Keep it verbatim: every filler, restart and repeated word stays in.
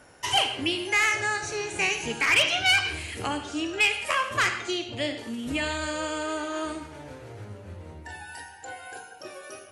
みんなの視線独り占め、お姫様気分よ。